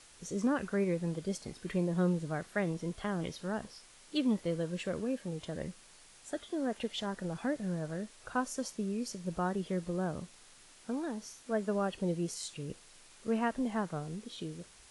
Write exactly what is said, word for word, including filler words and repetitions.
This is not greater than the distance between the homes of our friends in town is for us, even if they live a short way from each other. Such an electric shock in the heart, however, costs us the use of the body here below, unless, like the watchman of East Street, we happen to have on the shoe